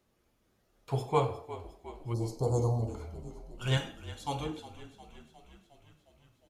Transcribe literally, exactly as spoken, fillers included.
Pourquoi? Vous espérez donc? Rien, sans doute.